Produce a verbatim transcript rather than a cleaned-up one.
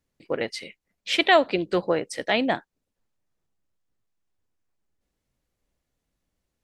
করেছে, সেটাও কিন্তু হয়েছে, তাই না?